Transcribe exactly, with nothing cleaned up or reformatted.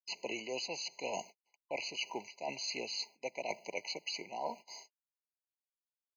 perilloses que, per circumstàncies de caràcter excepcional,